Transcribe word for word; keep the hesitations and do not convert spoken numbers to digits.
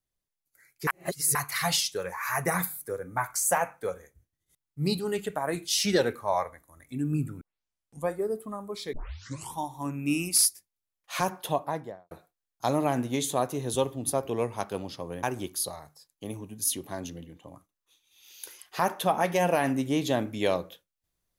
که سطحش داره، هدف داره، مقصد داره، میدونه که برای چی داره کار میکنه، اینو میدونه. و یادتونم باشه خواهان نیست حتی اگر الان رندگیش ساعتی هزار و پانصد دلار حق مشاوره هر یک ساعت، یعنی حدود سی و پنج میلیون تومان. حتی اگر رندگیجم بیاد